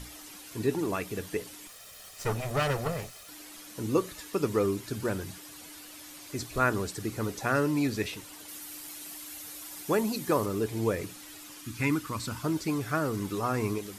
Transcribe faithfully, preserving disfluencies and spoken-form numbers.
and didn't like it a bit. So he ran away? And looked for the road to Bremen. His plan was to become a town musician. When he'd gone a little way, he came across a hunting hound lying in the